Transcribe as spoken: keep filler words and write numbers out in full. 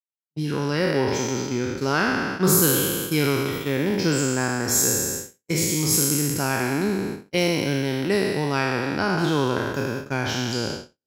bir olaya borçluyorlar. Mısır hierogliflerinin çözümlenmesi. Eski Mısır bilim tarihinin en önemli olaylarından biri olarak tabii karşımıza